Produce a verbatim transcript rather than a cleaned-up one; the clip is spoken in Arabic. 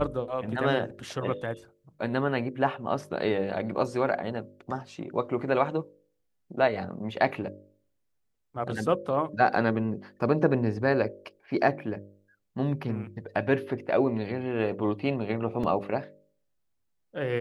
برضه اه بتتعمل انما بالشوربه بتاعتها. انما انا اجيب لحم اصلا، إيه، اجيب قصدي ورق عنب محشي واكله كده لوحده. لا يعني مش اكله. ما انا ب... بالظبط اه. لا انا بن... طب انت بالنسبه لك في اكله ممكن مم. تبقى بيرفكت قوي من غير بروتين، من غير لحوم او فراخ؟